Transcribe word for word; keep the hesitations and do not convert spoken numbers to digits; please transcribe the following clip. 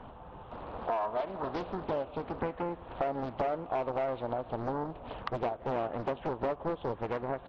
Alrighty, well this is the circuit breaker finally done. All the wires are nice and moved. We got uh, industrial Velcro, so if it ever has to